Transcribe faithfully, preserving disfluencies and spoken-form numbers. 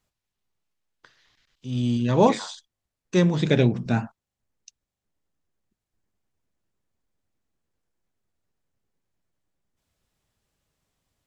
¿Y a vos? ¿Qué música te gusta?